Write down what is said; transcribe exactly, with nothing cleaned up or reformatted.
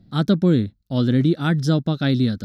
आतां पळय, ऑलरेडी आठ जावपाक आयलीं आतां.